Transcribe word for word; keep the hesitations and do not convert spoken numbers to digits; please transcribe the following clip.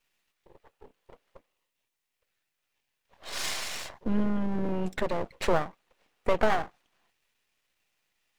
음, 그래, 좋아. 내가